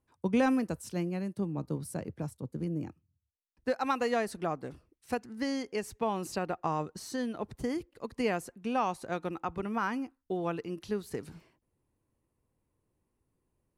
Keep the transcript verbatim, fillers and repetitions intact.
Och glöm inte att slänga din tomma dosa i plaståtervinningen. Du, Amanda, jag är så glad du. För att vi är sponsrade av Synoptik och deras glasögonabonnemang All Inclusive.